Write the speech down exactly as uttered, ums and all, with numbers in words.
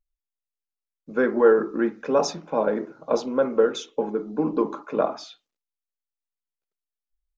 They were reclassified as members of the Bulldog class.